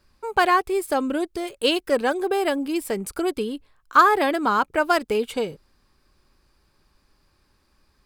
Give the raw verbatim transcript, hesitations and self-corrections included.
પરંપરાથી સમૃદ્ધ એક રંગબેરંગી સંસ્કૃતિ આ રણમાં પ્રવર્તે છે.